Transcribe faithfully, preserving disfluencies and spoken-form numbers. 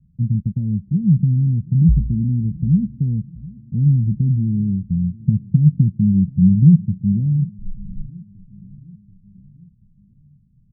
он там попал в плен, но тем не менее события привели его к тому, что он в итоге там, счастлив, у него есть там и дочь, и семья.